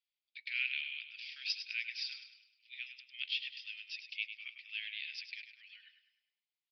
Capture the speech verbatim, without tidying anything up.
Pagano, the first Agito, wield much influence and gained popularity as a good ruler.